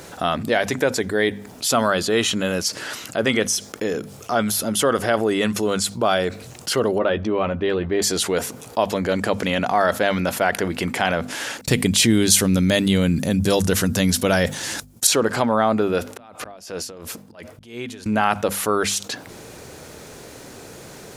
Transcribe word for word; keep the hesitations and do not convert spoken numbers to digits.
Um, yeah, I think that's a great summarization, and it's. I think it's. It, I'm. I'm sort of heavily influenced by sort of what I do on a daily basis with Upland Gun Company and R F M, and the fact that we can kind of pick and choose from the menu and, and build different things. But I sort of come around to the thought process of like Gage is not the first